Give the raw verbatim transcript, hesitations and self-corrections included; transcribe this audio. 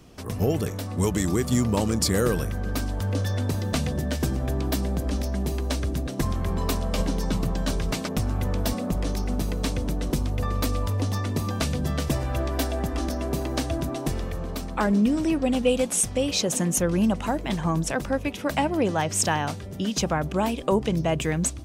for holding. We'll be with you momentarily. Our newly renovated, spacious, and serene apartment homes are perfect for every lifestyle. Each of our bright, open bedrooms